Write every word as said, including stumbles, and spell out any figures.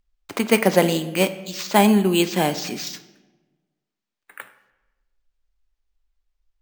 Partite casalinghe, il Saint Louis Aces.